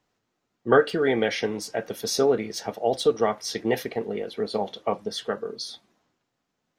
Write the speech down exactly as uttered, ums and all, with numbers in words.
Mercury emissions at the facilities have also dropped significantly as a result of the scrubbers.